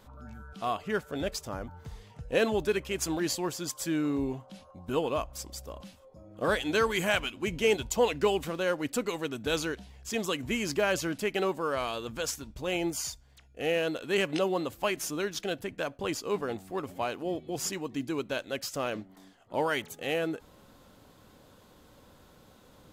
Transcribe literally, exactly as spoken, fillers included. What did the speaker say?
uh, here for next time. And we'll dedicate some resources to build up some stuff. Alright, and there we have it. We gained a ton of gold from there. We took over the desert. Seems like these guys are taking over uh, the Vested Plains. And they have no one to fight, so they're just going to take that place over and fortify it. We'll, we'll see what they do with that next time. Alright, and